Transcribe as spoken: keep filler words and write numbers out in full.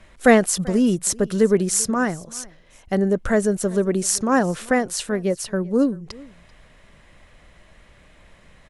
France bleeds, but Liberty smiles. And in the presence of Liberty's smile, France forgets her wound.